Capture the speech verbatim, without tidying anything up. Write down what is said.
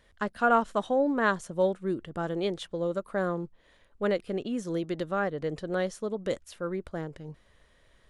I cut off the whole mass of old root about an inch below the crown, when it can easily be divided into nice little bits for replanting.